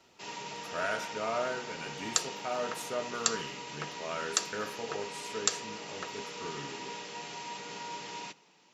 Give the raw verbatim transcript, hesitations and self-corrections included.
Crash dive in a diesel-powered submarine requires careful orchestration of the crew.